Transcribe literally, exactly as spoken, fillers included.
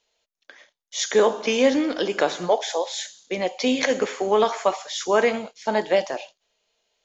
Skulpdieren lykas moksels binne tige gefoelich foar fersuorring fan it wetter.